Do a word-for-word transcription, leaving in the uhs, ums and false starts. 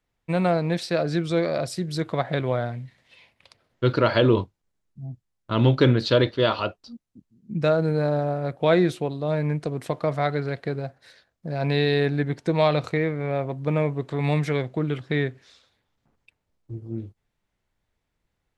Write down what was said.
ان انا نفسي اسيب ذ- اسيب ذكرى حلوه يعني. فكرة حلوة. أنا ممكن نتشارك فيها حتى. ده, ده كويس والله ان انت بتفكر في حاجه زي كده. يعني اللي بيجتمعوا على خير ربنا ما بيكرمهمش غير كل الخير.